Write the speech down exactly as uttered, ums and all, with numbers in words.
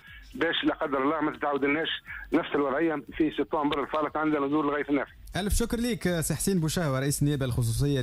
باش لا قدر الله ما تتعاود لناش نفس الوضعيه في سبتمبر الفارق عندنا نزول لغايه النافذ. الف شكر ليك سي حسين بوشهوه رئيس النيابه الخصوصيه